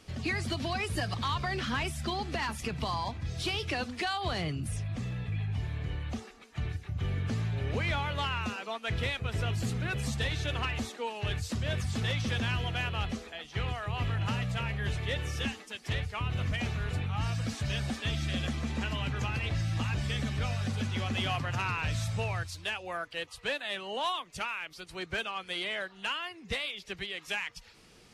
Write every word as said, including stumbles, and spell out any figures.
Here's the voice of Auburn High School basketball, Jacob Goins. We are live on the campus of Smith Station High School in Smith Station, Alabama, as your Auburn High Tigers get set to take on the Panthers of Smith Station. Hello, everybody. I'm Jacob Goins with you on the Auburn High Sports Network. It's been a long time since we've been on the air, nine days to be exact.